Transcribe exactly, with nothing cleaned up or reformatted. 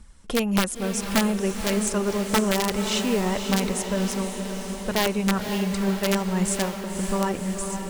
King has most kindly placed a little villa at Ischia at my disposal, but I do not mean to avail myself of the politeness.